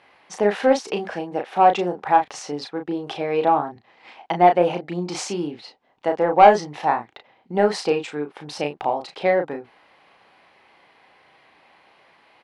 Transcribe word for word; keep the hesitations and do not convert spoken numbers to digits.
It's their first inkling that fraudulent practices were being carried on, and that they had been deceived, that there was, in fact, no stage route from Saint Paul to Caribou.